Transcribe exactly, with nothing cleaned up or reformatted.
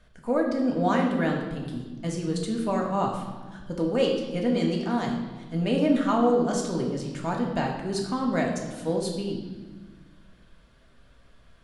The cord didn't wind around the pinky, as he was too far off, but the weight hit him in the eye and made him howl lustily as he trotted back to his comrades at full speed.